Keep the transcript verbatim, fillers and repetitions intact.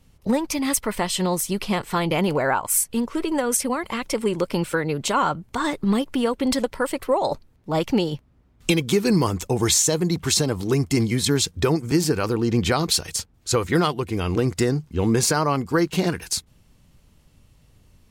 LinkedIn has professionals you can't find anywhere else, including those who aren't actively looking for a new job, but might be open to the perfect role, like me. In a given month, over seventy percent of LinkedIn users don't visit other leading job sites. So if you're not looking on LinkedIn, you'll miss out on great candidates.